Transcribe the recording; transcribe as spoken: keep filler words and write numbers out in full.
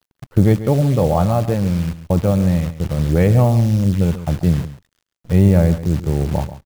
그게 조금 더 완화된 버전의 그런 외형을 가진 에이아이들도 막